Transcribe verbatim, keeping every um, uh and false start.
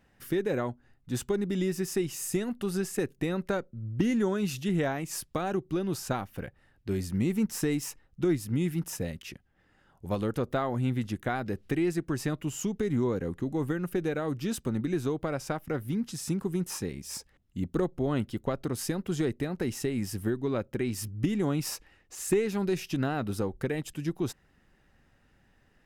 federal disponibilize seiscentos e setenta bilhões de reais para o Plano Safra dois mil e vinte e seis a dois mil e vinte e sete. O valor total reivindicado é treze por cento superior ao que o governo federal disponibilizou para a safra vinte e cinco a vinte e seis e propõe que quatrocentos e oitenta e seis vírgula três bilhões sejam destinados ao crédito de custeio